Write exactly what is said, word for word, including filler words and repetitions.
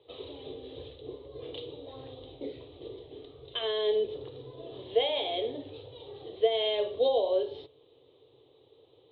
And then there was